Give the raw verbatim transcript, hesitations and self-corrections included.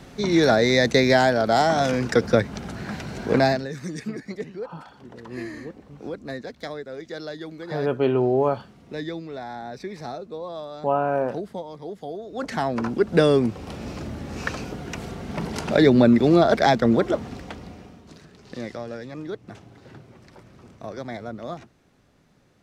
với lại chơi gai là đã cực rồi. Bữa nay anh Liêm dính cái quýt. Quýt này chắc trôi từ trên La Dung cả nhà. Là lúa à. La Dung là xứ sở của wow. thủ phủ thủ phủ quýt hồng, quýt đường. Ở vùng mình cũng ít ai trồng quýt lắm. Đây này coi là nhánh quýt nè. Rồi cái mè lên nữa.